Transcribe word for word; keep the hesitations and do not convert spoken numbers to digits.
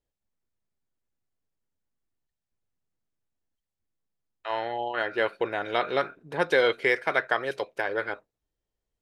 อ๋ออยากเจอคนนั้นแล้วแล้วถ้าเจอเคสฆาตกรรมเนี่ยตกใจป่ะครับ